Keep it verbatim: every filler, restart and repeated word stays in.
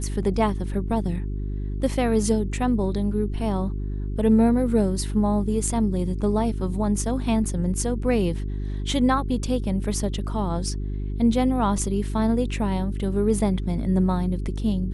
for the death of her brother. The fair Isoude trembled and grew pale, but a murmur rose from all the assembly that the life of one so handsome and so brave should not be taken for such a cause, and generosity finally triumphed over resentment in the mind of the king.